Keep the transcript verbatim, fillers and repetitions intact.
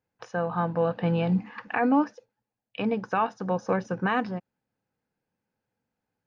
so humble opinion, our most inexhaustible source of magic.